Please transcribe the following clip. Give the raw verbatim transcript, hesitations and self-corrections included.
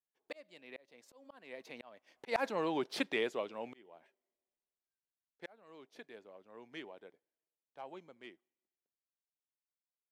ပဲ့ပြင်နေတဲ့အချိန်စုံမနေတဲ့အချိန်ရောက်ရင်ဖခင်ကျွန်တော်တို့ကိုချစ်တယ်ဆိုတော့ကျွန်တော်တို့မေ့သွားတယ်ဖခင်ကျွန်တော်တို့ကိုချစ်တယ်ဆိုတော့ကျွန်တော်တို့မေ့သွားတတ်တယ်ဒါဝိတ်မမေ့